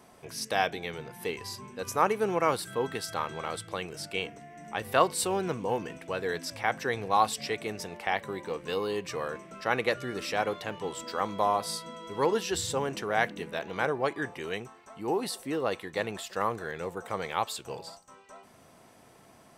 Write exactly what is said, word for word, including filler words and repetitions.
stabbing him in the face. That's not even what I was focused on when I was playing this game. I felt so in the moment, whether it's capturing lost chickens in Kakariko Village or trying to get through the Shadow Temple's drum boss. The world is just so interactive that no matter what you're doing, you always feel like you're getting stronger and overcoming obstacles.